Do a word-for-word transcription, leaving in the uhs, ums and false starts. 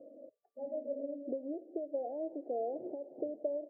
The newspaper article has prepared